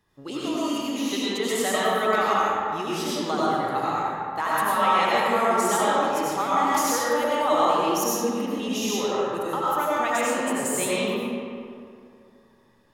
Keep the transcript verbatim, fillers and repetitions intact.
We believe you shouldn't just settle for a car. You should love your car. That's why every car we sell is CarMax certified quality, so you can be sure with upfront pricing is the same